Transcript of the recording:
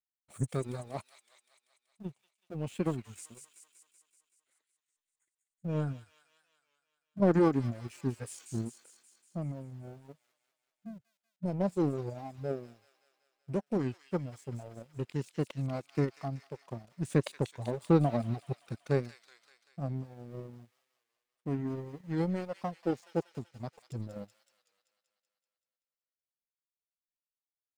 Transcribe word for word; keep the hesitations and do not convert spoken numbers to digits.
イタリアは。うん、面白いですよ。ええ、まあ、料理も美味しいですし、あのーまあ、まずはもう、どこ行ってもその歴史的な景観とか遺跡とかそういうのが残ってて、あのーそういう有名な観光スポットじゃなくても、